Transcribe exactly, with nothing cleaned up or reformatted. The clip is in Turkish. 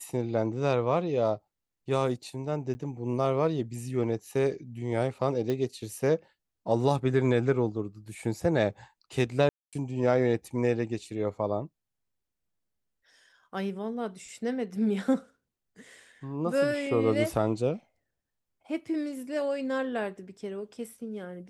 sinirlendiler var ya. Ya içimden dedim bunlar var ya bizi yönetse dünyayı falan ele geçirse Allah bilir neler olurdu düşünsene. Kediler bütün dünya yönetimini ele geçiriyor falan. Ay vallahi düşünemedim ya. Nasıl bir şey olurdu Böyle sence? hepimizle oynarlardı bir kere, o kesin yani.